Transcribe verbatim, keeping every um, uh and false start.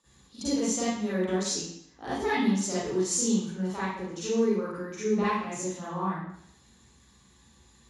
He took a step nearer Darcy, a threatening step it would seem from the fact that the jewellery worker drew back as if in alarm.